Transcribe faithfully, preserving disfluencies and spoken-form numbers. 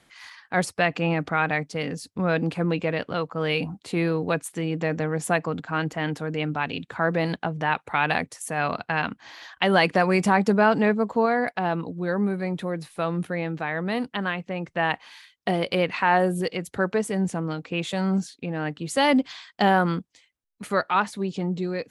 are speccing a product is, when can we get it locally, to what's the, the the recycled content or the embodied carbon of that product. So um, I like that we talked about Novacor. Um, we're moving towards foam-free environment, and I think that uh, it has its purpose in some locations. You know, like you said, um, for us, we can do it